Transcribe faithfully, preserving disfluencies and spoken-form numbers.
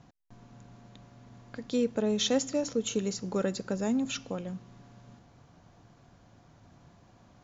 какие происшествия случились в городе казани в школе